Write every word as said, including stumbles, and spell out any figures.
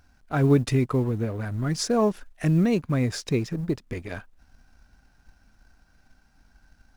I would take over their land myself and make my estate a bit bigger.